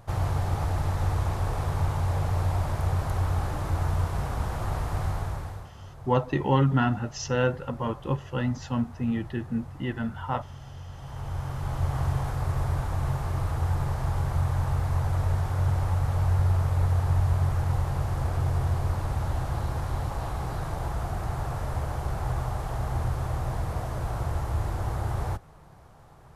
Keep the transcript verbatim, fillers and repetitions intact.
What the old man had said about offering something you didn't even have.